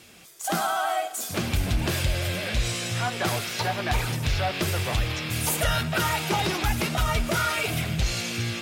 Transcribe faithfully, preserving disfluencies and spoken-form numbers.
Tight. Handout seven eight, serve from the right. Step back, are you wrecking my brain?